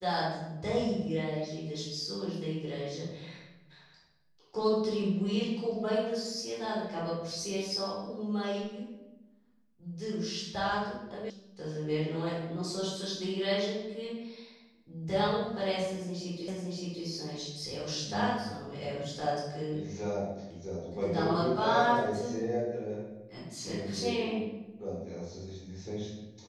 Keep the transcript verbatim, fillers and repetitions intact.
da igreja e das pessoas da igreja contribuir com o bem da sociedade. Acaba por ser só um meio do Estado. Estás a ver? Não é, não são as pessoas da igreja que dão para essas institui- essas instituições. É o Estado, Hum, são- é o Estado que, exato, exato. O que dá uma contributo é parte, aparecer, eh, sim, etcétera. Sim, pronto, essas instituições.